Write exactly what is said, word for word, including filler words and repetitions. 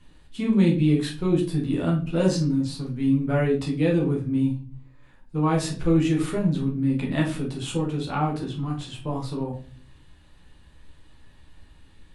You may be exposed to the unpleasantness of being buried together with me, though I suppose your friends would make an effort to sort us out as much as possible.